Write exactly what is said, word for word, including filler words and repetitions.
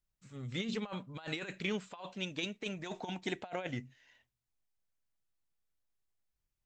vir de uma maneira triunfal que ninguém entendeu como que ele parou ali.